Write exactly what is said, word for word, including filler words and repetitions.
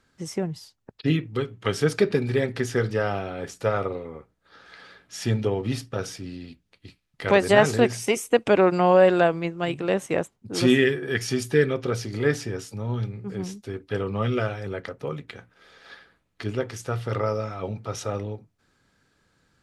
Decisiones. Sí, pu- pues es que tendrían que ser ya estar siendo obispas y, y Pues ya eso cardenales. existe, pero no de la misma iglesia. Sí, Los, existe en otras iglesias, ¿no? En, ujú. este, pero no en la, en la católica, que es la que está aferrada a un pasado